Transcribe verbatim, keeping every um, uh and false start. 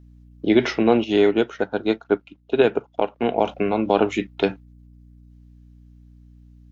Егет шуннан җәяүләп шәһәргә кереп китте дә бер картның артыннан барып җитте.